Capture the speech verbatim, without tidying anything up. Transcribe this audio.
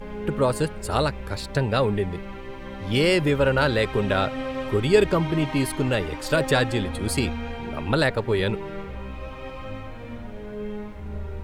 Process చాలా కష్టంగా ఉండింది. ఏ వివరణ లేకుండా కొరియర్ కంపెనీ తీసుకున్న ఎక్స్ట్రా ఛార్జీలు చూసి నమ్మలేకపోయాను.